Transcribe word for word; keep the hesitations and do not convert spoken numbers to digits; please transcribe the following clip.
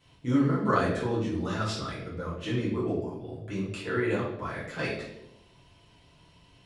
You remember I told you last night about Jimmy Wibblewobble being carried out by a kite.